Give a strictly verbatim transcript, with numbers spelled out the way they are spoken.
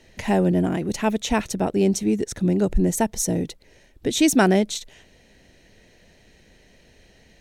Kerwin and I would have a chat about the interview that's coming up in this episode, but she's managed.